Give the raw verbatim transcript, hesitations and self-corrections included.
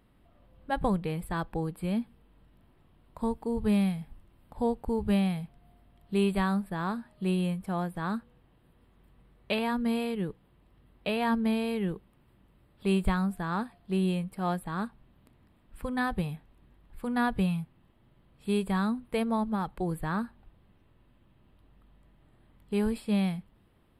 မှတ်ပုံတင်စာပို့ခြင်းခိုးကူးပင်ခိုးကူးပင်လေချောင်းစာလေရင်ချောစာအဲရမဲရုအဲရမဲရုလေချောင်းစာလေရင်ချောစာဖူနာပင်ဖူနာပင်ရေချောင်းတဲမောမှပို့စာလျိုးရှင်